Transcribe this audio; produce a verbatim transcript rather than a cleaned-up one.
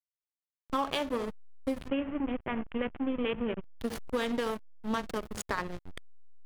However, his laziness and gluttony led him to squander much of his talent.